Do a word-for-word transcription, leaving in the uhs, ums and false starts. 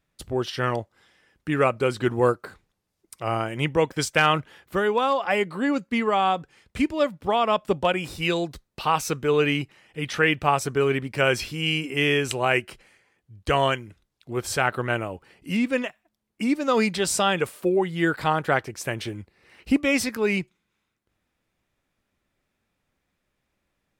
Sports Journal. B-Rob does good work. Uh, and he broke this down very well. I agree with B-Rob. People have brought up the Buddy Hield possibility, a trade possibility, because he is like done with Sacramento. Even, even though he just signed a four-year contract extension, he basically